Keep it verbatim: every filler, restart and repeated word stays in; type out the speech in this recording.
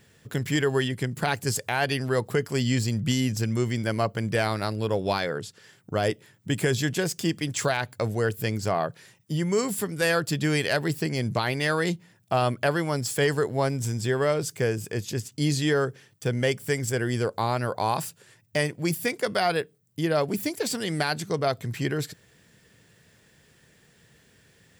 computer where you can practice adding real quickly using beads and moving them up and down on little wires, right? Because you're just keeping track of where things are. You move from there to doing everything in binary, um, everyone's favorite ones and zeros, because it's just easier to make things that are either on or off. And we think about it, you know, we think there's something magical about computers.